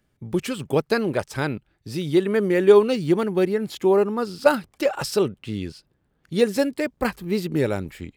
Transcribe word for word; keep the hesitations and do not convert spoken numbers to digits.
بہٕ چھس گۄتن گژھان ز ییٚلہ مےٚ میلیوو نہٕ یمن ؤرین سٹورن منٛز زانٛہہ تہ اصل چیز ییٚلہ زن تۄہہ پرٛیتھ وز میلان چھوٕ۔